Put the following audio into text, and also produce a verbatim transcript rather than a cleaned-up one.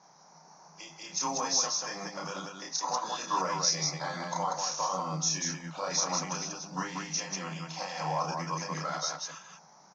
It's always something of a, it's quite liberating and quite fun to play someone who doesn't really genuinely care what other people think about it.